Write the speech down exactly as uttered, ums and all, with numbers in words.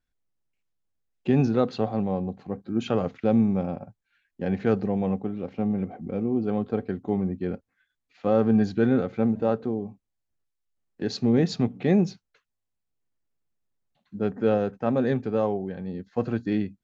كنز، لا بصراحة ما ما اتفرجتلوش على أفلام آه، يعني فيها دراما. أنا كل الأفلام اللي بحبها له زي ما قلت لك الكوميدي كده. فبالنسبة لي الأفلام بتاعته. اسمه إيه؟ اسمه الكنز. ده ده اتعمل إمتى ده؟ أو يعني في فترة إيه؟